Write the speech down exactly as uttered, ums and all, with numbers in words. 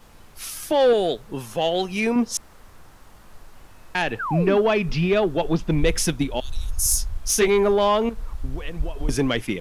full volume. I had no idea what was the mix of the audience singing along and what was in my theater.